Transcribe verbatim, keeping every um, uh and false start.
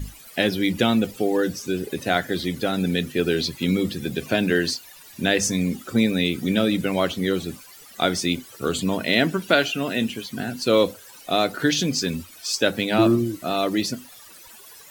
as we've done the forwards, the attackers, we've done the midfielders, if you move to the defenders nice and cleanly, we know you've been watching the Euros with obviously personal and professional interest, Matt. So uh, Christensen stepping up uh, recently.